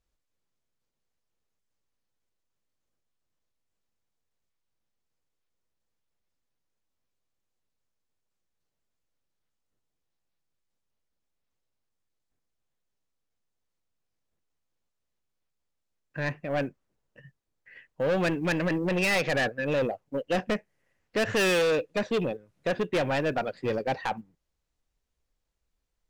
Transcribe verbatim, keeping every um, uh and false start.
ฮะมันโหมันมันมันมันง่ายขนาดนั้นเลยเหรอก็ก็คือก็คือเหมือนก็คือเตรียมไว้ในตอนกลางคืนแล้วก็ทำ